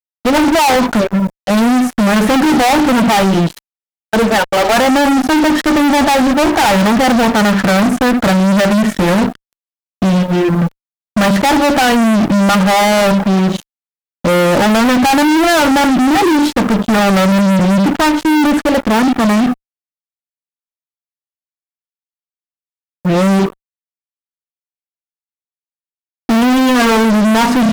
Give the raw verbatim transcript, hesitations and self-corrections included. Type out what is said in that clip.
eles voltam. É isso, eu sempre volto no país. Por exemplo, agora não são poucos que eu tenho vontade de voltar. Eu não quero voltar na França, pra mim já venceu. E... Mas quero voltar em, em Marrocos. É, ou não voltar na minha, na minha lista, porque eu não me muito forte em música eletrônica, né? E... E os nossos